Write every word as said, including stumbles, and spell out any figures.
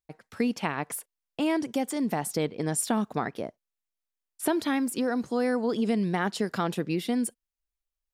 pre-tax and gets invested in the stock market. Sometimes your employer will even match your contributions